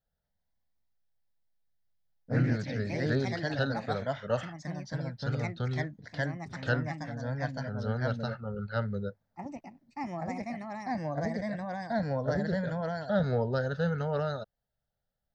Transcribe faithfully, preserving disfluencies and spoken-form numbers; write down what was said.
ايوه زي زي بيتكلم كده براحة. سلم سلم تقول الكلب الكلب الكلب كان زمان ارتحنا كان زمان ارتحنا من الهم ده. فاهم والله، انا فاهم ان هو رائع. فاهم والله انا فاهم ان هو رائع. فاهم والله انا فاهم ان هو رائع.